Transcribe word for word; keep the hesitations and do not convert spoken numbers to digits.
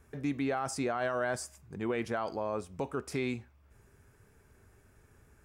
DiBiase, I R S, the New Age Outlaws, Booker T,